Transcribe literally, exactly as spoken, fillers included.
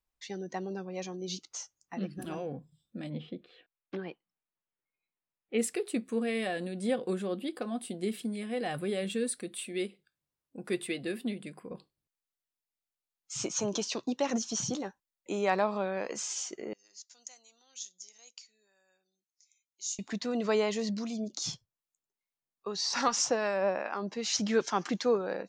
Je viens notamment d'un voyage en Égypte avec mmh. maman. Oh, magnifique. Oui. Est-ce que tu pourrais nous dire aujourd'hui comment tu définirais la voyageuse que tu es, ou que tu es devenue du coup ? C'est, c'est une question hyper difficile. Et alors, euh, spontanément, je dirais que euh, je suis plutôt une voyageuse boulimique, au sens euh, un peu figuré, enfin plutôt euh,